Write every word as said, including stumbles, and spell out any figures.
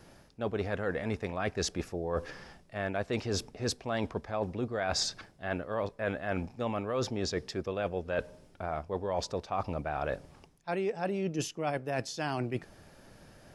Nobody had heard anything like this before. And I think his his playing propelled bluegrass and Earl, and, and Bill Monroe's music to the level that uh, where we're all still talking about it. How do you how do you describe that sound? Because